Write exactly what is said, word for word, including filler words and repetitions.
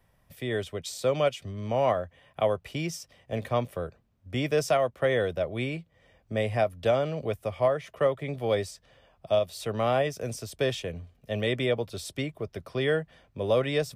fears which so much mar our peace and comfort. Be this our prayer, that we may have done with the harsh croaking voice of surmise and suspicion, and may be able to speak with the clear, melodious